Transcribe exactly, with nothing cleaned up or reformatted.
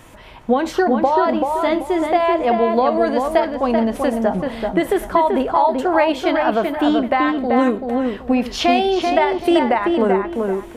Once your Once body your body senses, senses that, that, it will lower, it will the, lower set the point set in the system. In the system. This is called, this is the, called alteration the alteration of a feedback, of a feedback loop. loop. We've changed, We've changed that feedback, that feedback loop. loop.